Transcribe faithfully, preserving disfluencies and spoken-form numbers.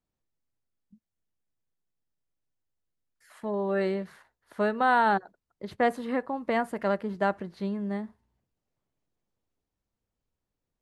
Foi, foi uma espécie de recompensa que ela quis dar pro Jim, né?